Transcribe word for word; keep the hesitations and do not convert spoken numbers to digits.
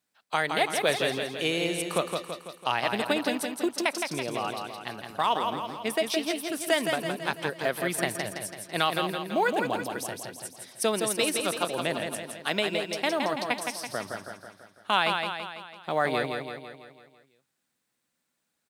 Our next question is, quote, I have an acquaintance who texts me a lot, and the problem is that she hits the send button after every sentence, and often more than once per sentence. So in the space of a couple of minutes, I may get ten or more texts from her. Hi, how are you?